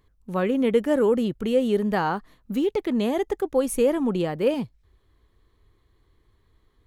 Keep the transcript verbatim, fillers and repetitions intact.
வழி நெடுக ரோடு இப்படியே இருந்தா வீட்டுக்கு நேரத்துக்கு போய் சேர முடியாதே.